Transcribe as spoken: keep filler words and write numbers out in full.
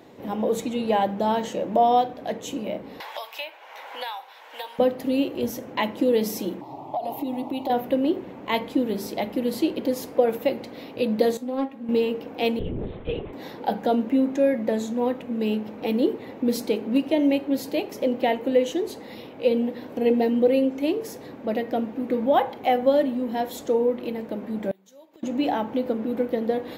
हम उसकी जो याददाश्त है बहुत अच्छी है। Okay, now number three is accuracy. All of you repeat after me. Accuracy. Accuracy, it is perfect. It does not make any mistake. A computer does not make any mistake. We can make mistakes in calculations, in remembering things, but a computer, whatever you have stored in a computer, जो कुछ भी आपने computer के अंदर